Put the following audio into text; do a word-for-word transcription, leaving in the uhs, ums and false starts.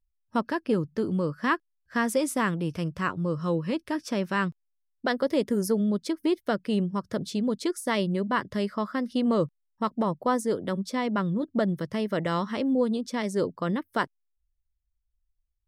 hoặc các kiểu tự mở khác, khá dễ dàng để thành thạo mở hầu hết các chai vang. Bạn có thể thử dùng một chiếc vít và kìm hoặc thậm chí một chiếc giày nếu bạn thấy khó khăn khi mở, hoặc bỏ qua rượu đóng chai bằng nút bần và thay vào đó hãy mua những chai rượu có nắp vặn.